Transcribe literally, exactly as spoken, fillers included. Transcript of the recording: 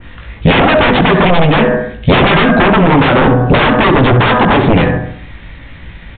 என்ன பேச்சு பேசுறீங்க? என்னதான் கோபம் வந்தாலும் வார்த்தையை கொஞ்சம் பார்த்து பேசுங்க.